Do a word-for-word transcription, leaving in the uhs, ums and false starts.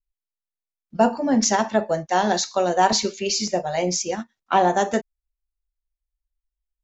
Va començar a freqüentar l'Escola d'Arts i Oficis de València a l'edat de